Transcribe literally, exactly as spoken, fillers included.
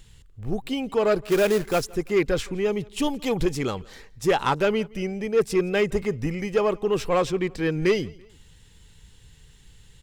Booking করার কেরানির কাছ থেকে এটা শুনে আমি চমকে উঠেছিলাম যে আগামী তিন দিনে চেন্নাই থেকে দিল্লি যাওয়ার কোনো সরাসরি ট্রেন নেই।